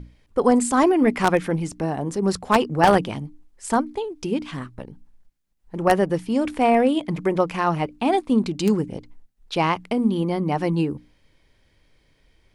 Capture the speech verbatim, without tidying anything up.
But when Simon recovered from his burns and was quite well again, something did happen. And whether the field fairy and Brindle Cow had anything to do with it, Jack and Nina never knew.